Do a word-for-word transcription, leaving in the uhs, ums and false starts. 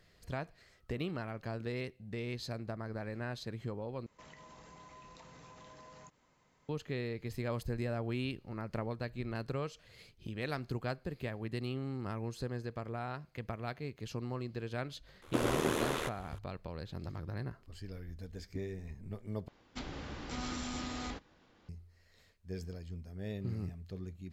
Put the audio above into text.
Estrat. Tenim a l'alcalde de Santa Magdalena, Sergio Bou. Bon... Que, que estiga vostè el dia d'avui una altra volta aquí en nosaltres, i bé, l'hem trucat perquè avui tenim alguns temes de parlar que parlar que, que són molt interessants i molt importants pel poble de Santa Magdalena. Pues sí, la veritat és que no, no... des de l'Ajuntament mm. i amb tot l'equip